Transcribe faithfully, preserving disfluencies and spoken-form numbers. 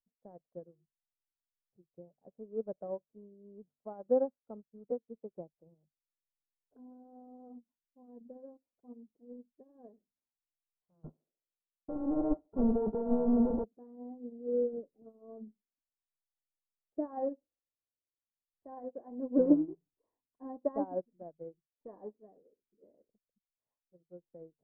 Start करूँ, ठीक है। अच्छा ये बताओ कि फादर ऑफ कंप्यूटर किसे कहते हैं? फादर ऑफ कंप्यूटर, हाँ पता है ये Charles Charles Charles Babbage Charles Babbage बिल्कुल सही।